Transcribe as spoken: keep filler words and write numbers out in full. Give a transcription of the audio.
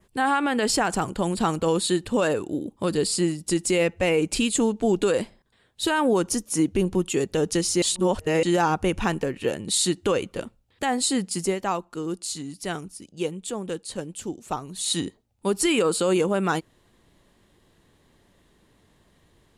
那他们的下场通常都是退伍，或者是直接被踢出部队。虽然我自己并不觉得这些说啊背叛的人是对的，但是直接到革职这样子严重的惩处方式，我自己有时候也会蛮